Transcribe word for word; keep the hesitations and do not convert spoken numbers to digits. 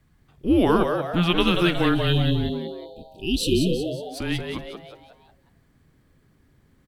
Or there's another thing where you also say